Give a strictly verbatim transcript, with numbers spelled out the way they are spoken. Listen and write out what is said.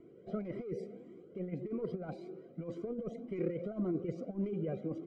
O N Ges que les demos las, los fondos que reclaman, que son ellas los